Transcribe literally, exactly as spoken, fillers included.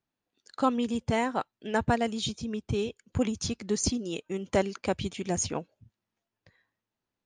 Comme militaire, n'a pas la légitimité politique de signer une telle capitulation.